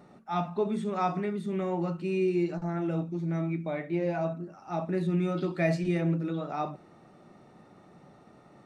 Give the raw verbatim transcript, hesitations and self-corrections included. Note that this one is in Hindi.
आपको भी सुन, आपने भी सुना होगा कि हाँ लवकुश नाम की पार्टी है। आप आपने सुनी हो तो कैसी है, मतलब आप